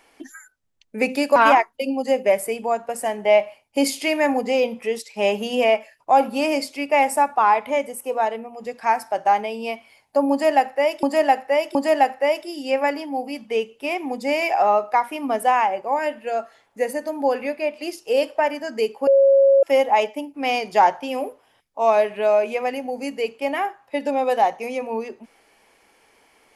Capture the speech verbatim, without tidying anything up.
विक्की कौर की हाँ। एक्टिंग मुझे वैसे ही बहुत पसंद है। हिस्ट्री में मुझे इंटरेस्ट है ही है, और ये हिस्ट्री का ऐसा पार्ट है जिसके बारे में मुझे खास पता नहीं है। तो मुझे लगता है कि मुझे लगता है मुझे लगता है कि ये वाली मूवी देख के मुझे अ, काफी मजा आएगा। और अ, जैसे तुम बोल रही हो कि एटलीस्ट एक बारी तो देखो, फिर आई थिंक मैं जाती हूँ और अ, ये वाली मूवी देख के ना फिर तुम्हें बताती हूँ ये मूवी।